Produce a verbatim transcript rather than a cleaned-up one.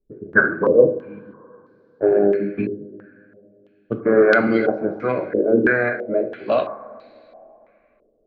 porque era muy gracioso, era el de Make Love.